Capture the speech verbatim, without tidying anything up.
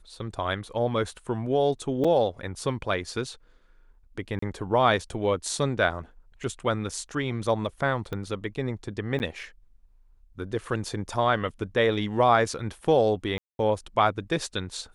sometimes almost from wall to wall in some places, beginning to rise towards sundown, just when the streams on the fountains are beginning to diminish. The difference in time of the daily rise and fall being caused by the distance